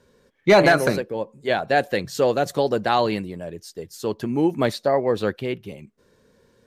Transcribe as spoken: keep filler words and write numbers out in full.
Yeah, that thing. That go up. Yeah, that thing. So that's called a dolly in the United States. So to move my Star Wars arcade game,